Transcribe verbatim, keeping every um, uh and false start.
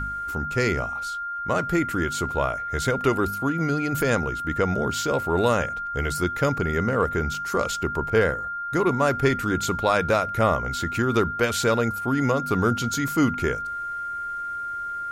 from chaos. My Patriot Supply has helped over three million families become more self-reliant and is the company Americans trust to prepare. Go to my patriot supply dot com and secure their best-selling three-month emergency food kit.